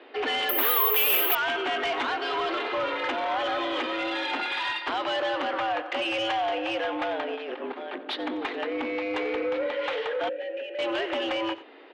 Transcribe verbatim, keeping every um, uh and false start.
அவரவர் வாழ்க்கையில் ஆயிரம் ஆயிரம் மாற்றங்கள் அந்த நினைவுகளின்